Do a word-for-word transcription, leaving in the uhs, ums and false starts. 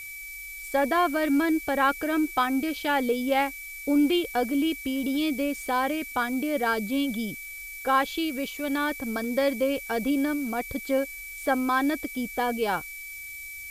सदावर्मन पराक्रम पांड्य शा लेइयै उं'दी अगली पीढ़ियें दे सारे पांड्य राजें गी काशी विश्वनाथ मंदर दे अधिनम मठ च सम्मानत कीता गेआ।